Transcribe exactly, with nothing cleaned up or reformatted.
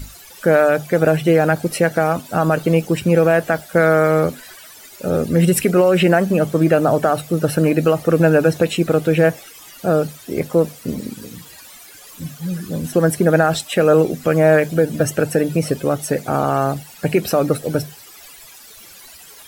k, ke vraždě Jana Kuciaka a Martiny Kušnírové, tak mi vždycky bylo žinantní odpovídat na otázku, zda jsem někdy byla v podobném nebezpečí, protože jako slovenský novinář čelil úplně jakoby bezprecedentní situaci a taky psal dost o bez,